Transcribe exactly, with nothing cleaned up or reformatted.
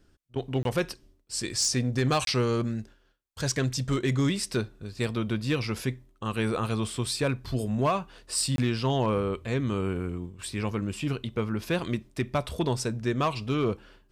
Donc, donc en fait, c'est, c'est une démarche euh, presque un petit peu égoïste, c'est-à-dire de, de dire je fais un réseau, un réseau social pour moi, si les gens euh, aiment, euh, ou si les gens veulent me suivre, ils peuvent le faire, mais t'es pas trop dans cette démarche de